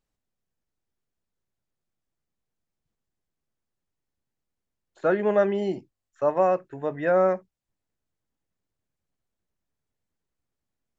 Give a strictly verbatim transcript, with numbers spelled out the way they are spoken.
Salut mon ami, ça va, tout va bien?